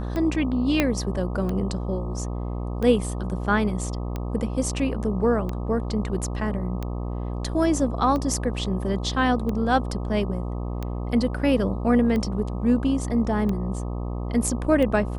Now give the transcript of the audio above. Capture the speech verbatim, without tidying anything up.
hundred years without going into holes. Lace of the finest, with the history of the world worked into its pattern. Toys of all descriptions that a child would love to play with, and a cradle ornamented with rubies and diamonds, and supported by